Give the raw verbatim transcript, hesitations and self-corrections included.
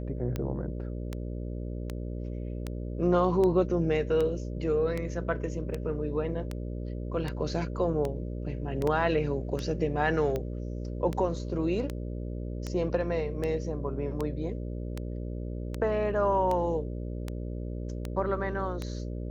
en ese momento. No juzgo tus métodos. Yo en esa parte siempre fui muy buena con las cosas como pues, manuales o cosas de mano o, o construir. Siempre me, me desenvolví muy bien. Pero por lo menos